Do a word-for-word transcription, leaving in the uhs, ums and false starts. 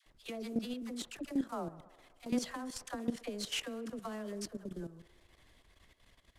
He had indeed been stricken hard, and his half-stunned face showed the violence of the blow.